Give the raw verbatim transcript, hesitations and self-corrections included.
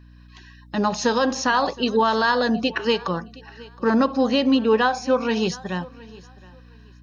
En el segon salt igualà l'antic rècord, però no pogué millorar el seu registre.